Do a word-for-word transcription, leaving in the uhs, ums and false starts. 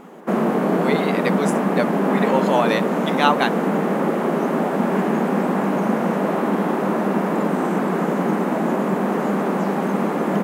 อุ้ยเดี๋ยวกูเดี๋ยววิดีโอคอลเลยกินข้าวกัน